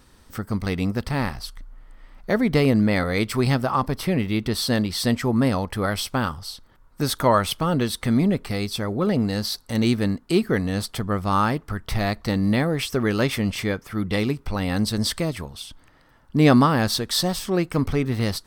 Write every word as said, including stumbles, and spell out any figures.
for completing the task. Every day in marriage, we have the opportunity to send essential mail to our spouse. This correspondence communicates our willingness and even eagerness to provide, protect, and nourish the relationship through daily plans and schedules. Nehemiah successfully completed his